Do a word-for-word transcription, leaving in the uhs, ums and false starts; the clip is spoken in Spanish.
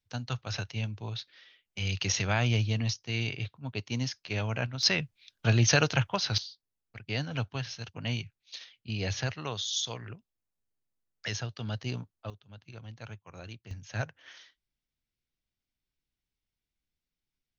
tantos pasatiempos, eh, que se vaya y ya no esté, es como que tienes que ahora, no sé, realizar otras cosas, porque ya no lo puedes hacer con ella. Y hacerlo solo es automático, automáticamente recordar y pensar